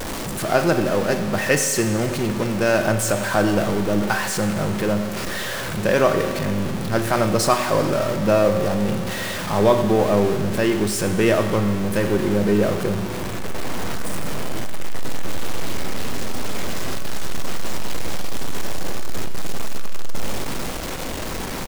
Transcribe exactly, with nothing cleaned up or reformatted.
في اغلب الاوقات بحس ان ممكن يكون ده انسب حل او ده الاحسن او كده. انت ايه رايك؟ يعني هل فعلا ده صح ولا ده يعني عواقبه او نتائجه السلبيه اكبر من نتائجه الايجابيه او كده؟